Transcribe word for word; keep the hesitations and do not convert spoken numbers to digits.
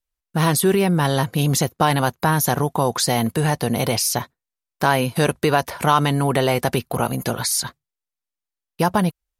Vähän syrjemmällä ihmiset painavat päänsä rukoukseen pyhätön edessä tai hörppivät raamennuudeleita pikkuravintolassa. Japani